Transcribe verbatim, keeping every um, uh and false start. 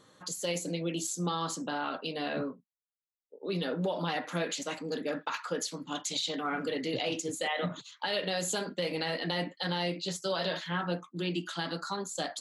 to say something really smart about, you know, you know, what my approach is, like I'm going to go backwards from partition, or I'm going to do A to Z, or I don't know, something. And I, and I, and I just thought I don't have a really clever concept.